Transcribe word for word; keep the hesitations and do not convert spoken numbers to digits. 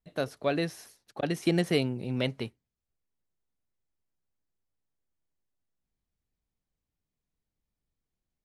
metas? ¿Cuáles, cuáles tienes en, en mente?